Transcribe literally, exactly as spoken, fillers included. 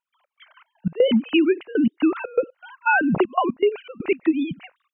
Then he returns to her, and demanding something to eat.